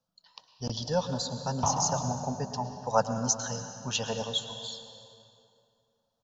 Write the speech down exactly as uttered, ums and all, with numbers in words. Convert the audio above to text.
Les leaders ne sont pas nécessairement compétents pour administrer ou gérer les ressources.